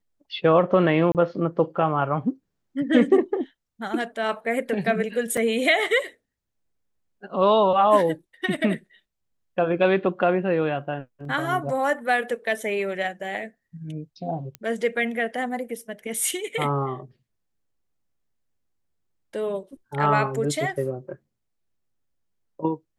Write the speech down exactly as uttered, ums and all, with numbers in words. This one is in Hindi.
श्योर तो नहीं हूँ, बस मैं तुक्का मार रहा हूँ। हाँ, तो आपका ये तुक्का बिल्कुल सही है। Oh wow. कभी कभी तुक्का भी सही हो जाता है हाँ हाँ, इंसान का। बहुत बार तुक्का सही हो जाता है। अच्छा। बस डिपेंड करता है हमारी किस्मत कैसी है। हाँ तो अब आप हाँ, बिल्कुल पूछें। सही बात है।